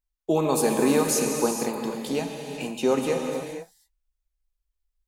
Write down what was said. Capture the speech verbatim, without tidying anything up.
Unos del Río se encuentra en Turquía, en Georgia,